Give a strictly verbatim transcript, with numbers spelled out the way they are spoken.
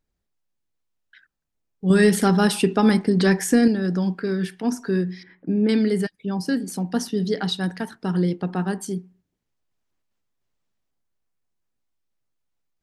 Ouais, ça va, je suis pas Michael Jackson, euh, donc euh, je pense que même les influenceuses, ils sont pas suivis H vingt-quatre par les paparazzi.